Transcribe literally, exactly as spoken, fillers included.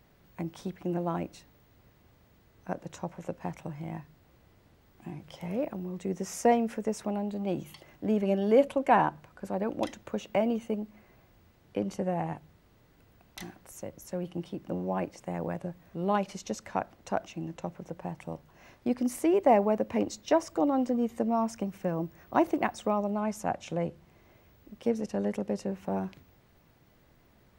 and keeping the light at the top of the petal here. Okay, and we'll do the same for this one underneath, leaving a little gap because I don't want to push anything into there. That's it, so we can keep the white there where the light is just cut, touching the top of the petal. You can see there where the paint's just gone underneath the masking film. I think that's rather nice actually. It gives it a little bit of uh,